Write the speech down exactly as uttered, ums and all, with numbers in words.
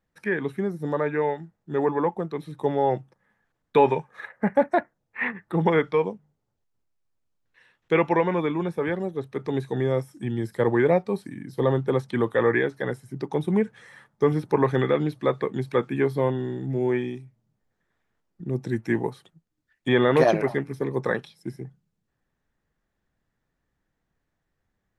Es que los fines de semana yo me vuelvo loco, entonces como todo, como de todo. Pero por lo menos de lunes a viernes respeto mis comidas y mis carbohidratos y solamente las kilocalorías que necesito consumir. Entonces, por lo general, mis plato- mis platillos son muy nutritivos. Y en la noche, pues Claro. siempre es algo tranqui, sí, sí.